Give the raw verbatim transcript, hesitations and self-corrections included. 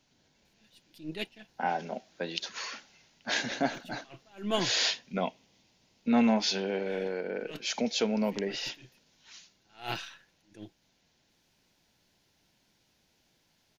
Speaking Dutch? Ah non, pas du tout. Tu parles pas allemand? Non. Non, non, je, je compte sur mon anglais. Ah, dis donc.